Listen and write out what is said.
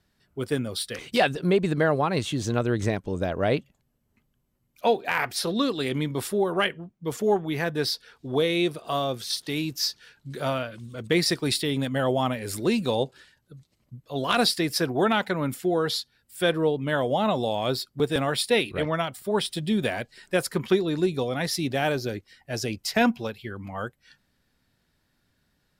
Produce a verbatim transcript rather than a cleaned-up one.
within those states. Yeah, maybe the marijuana issue is another example of that, right? Oh, absolutely. I mean, before, right, before we had this wave of states uh, basically stating that marijuana is legal, a lot of states said, we're not going to enforce federal marijuana laws within our state, right. and we're not forced to do that. That's completely legal. And I see that as a, as a template here, Mark,